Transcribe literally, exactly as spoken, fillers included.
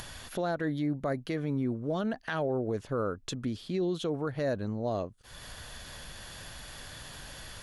flatter you by giving you one hour with her to be heels over head in love.